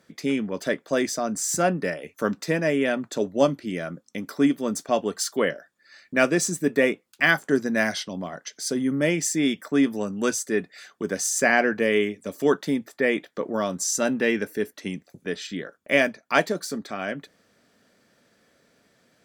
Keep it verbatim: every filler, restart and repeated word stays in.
team will take place on Sunday from ten a.m. to one p.m. in Cleveland's Public Square. Now, this is the day after the National March, so you may see Cleveland listed with a Saturday the fourteenth date, but we're on Sunday the fifteenth this year. And I took some time to